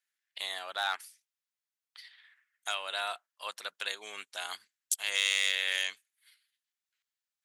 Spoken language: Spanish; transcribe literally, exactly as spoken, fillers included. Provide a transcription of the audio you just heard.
Eh, ahora, ahora otra pregunta. Eh,